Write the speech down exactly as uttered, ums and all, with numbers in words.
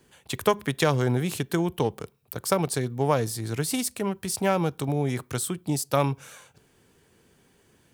TikTok підтягує нові хіти у топи. Так само це відбувається і з російськими піснями, тому їх присутність там